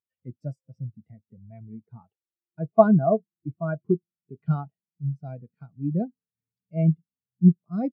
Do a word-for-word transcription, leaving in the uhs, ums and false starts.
It just doesn't detect the memory card. I found out if I put the card inside the card reader, and if I